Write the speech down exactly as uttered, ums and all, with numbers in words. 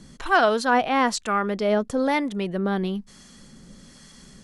Suppose I asked Armadale to lend me the money.